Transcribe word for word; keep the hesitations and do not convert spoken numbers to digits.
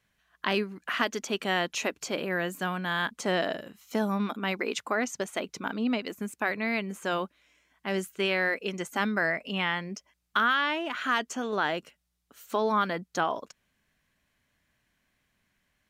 I had to take a trip to Arizona to film my Rage course with Psyched Mummy, my business partner. And so I was there in December and I had to like full on adult.